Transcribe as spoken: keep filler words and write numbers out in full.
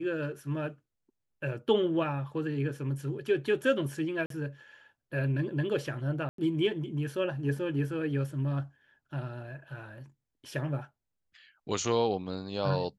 一个什么呃动物啊，或者一个什么植物，就就这种词应该是呃能能够想象到。你你你你说了，你说你说有什么呃呃想法？我说我们要